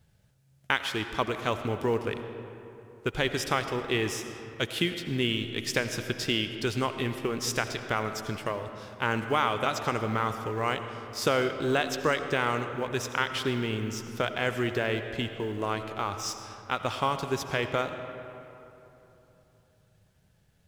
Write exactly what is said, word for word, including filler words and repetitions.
actually public health more broadly. The paper's title is Acute Knee Extensor Fatigue Does Not Influence Static Balance Control. And wow, that's kind of a mouthful, right? So let's break down what this actually means for everyday people like us. At the heart of this paper